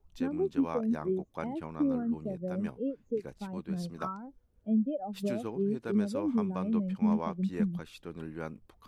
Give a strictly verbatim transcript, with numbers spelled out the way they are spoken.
국제 문제와 양국 간 현안을 논의했다며 이같이 보도했습니다. 실질적으로 회담에서 한반도 평화와 비핵화 실현을 위한 북한